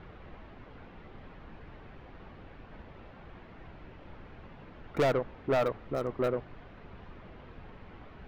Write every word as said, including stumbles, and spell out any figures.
Claro, claro, claro, claro.